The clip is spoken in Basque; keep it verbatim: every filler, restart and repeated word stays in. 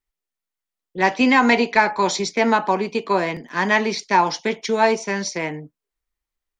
Latinoamerikako sistema politikoen analista ospetsua izan zen.